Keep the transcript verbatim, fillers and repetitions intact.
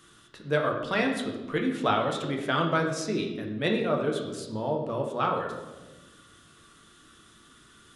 There are plants with pretty flowers to be found by the sea, and many others with small bellflowers.